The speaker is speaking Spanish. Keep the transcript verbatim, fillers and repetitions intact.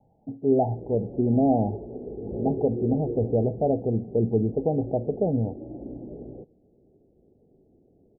las cortinas, unas cortinas especiales para que el, el pollito cuando está pequeño